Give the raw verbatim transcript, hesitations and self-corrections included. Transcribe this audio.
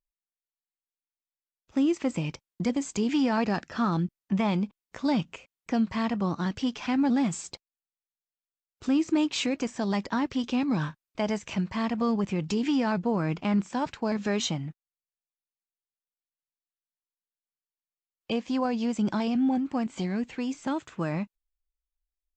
Please visit divis D V R dot com, then click Compatible I P Camera List. Please make sure to select I P camera that is compatible with your D V R board and software version. If you are using I M one point zero three software,